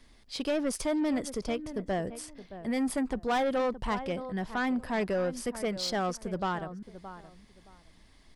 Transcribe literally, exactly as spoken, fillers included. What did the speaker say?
She gave us ten minutes to take to the boats, and then sent the blighted old packet and a fine cargo of six-inch shells to the bottom.